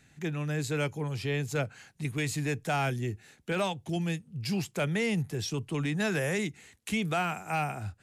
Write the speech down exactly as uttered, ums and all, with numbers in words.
che non essere a conoscenza di questi dettagli, però come giustamente sottolinea lei, chi va a